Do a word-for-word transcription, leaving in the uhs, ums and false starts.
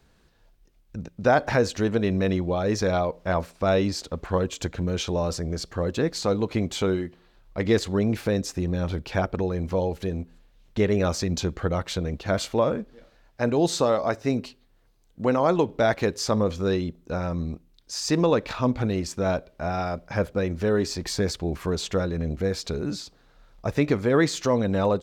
That has driven in many ways our, our phased approach to commercialising this project. So looking to, I guess, ring fence the amount of capital involved in getting us into production and cash flow. Yeah. And also, I think when I look back at some of the um, similar companies that uh, have been very successful for Australian investors, I think a very strong analogy